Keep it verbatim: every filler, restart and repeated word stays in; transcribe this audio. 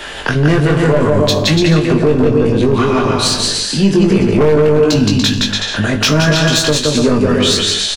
and never wronged any of the women in your house, either in word or deed, and I tried to stop the others.